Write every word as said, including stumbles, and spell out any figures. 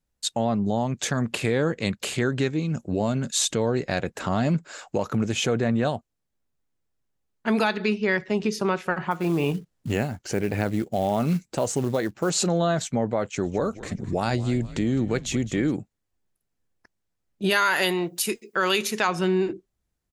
on long-term care and caregiving, one story at a time. Welcome to the show, Danielle. I'm glad to be here. Thank you so much for having me. Yeah, excited to have you on. Tell us a little bit about your personal lives, more about your work, and why you do what you do. Yeah, in two, early two thousand